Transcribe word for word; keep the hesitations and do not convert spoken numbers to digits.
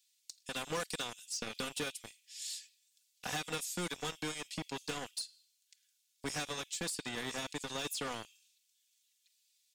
And I'm working on it, so don't judge me. I have enough food and one billion people don't. We have electricity. Are you happy the lights are on?